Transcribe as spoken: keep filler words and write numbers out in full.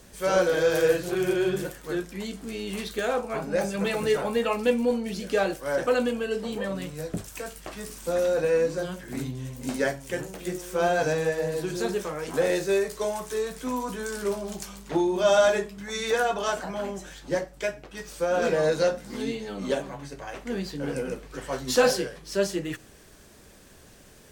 Falaise. Depuis, puis jusqu'à Braque. Mais on est, on est dans le même monde musical. Ouais. C'est pas la même mélodie, mais on est. Il y a quatre pieds de falaise, puis il y a quatre pieds de falaise. Ça, c'est pareil. Les ai comptés tout du long pour aller depuis à Braquemont. Il y a quatre pieds de falaise, puis il y a. C'est pareil. Oui, c'est ça, c'est ça, c'est des.